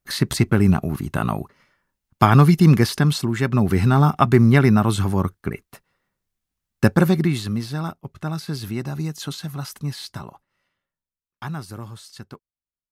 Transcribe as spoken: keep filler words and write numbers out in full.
si připili na uvítanou. Pánovitým gestem služebnou vyhnala, aby měli na rozhovor klid. Teprve když zmizela, optala se zvědavě, co se vlastně stalo. Anna z Rohosce to